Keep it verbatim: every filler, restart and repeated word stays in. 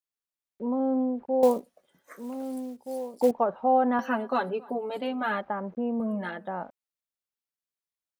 มึงกูมึงกูกูขอโทษนะครั้งก่อนที่กูไม่ได้มาตามที่มึงนัดอะ